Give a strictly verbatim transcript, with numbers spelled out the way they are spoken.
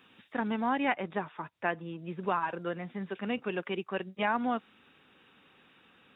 La nostra memoria è già fatta di, di sguardo, nel senso che noi quello che ricordiamo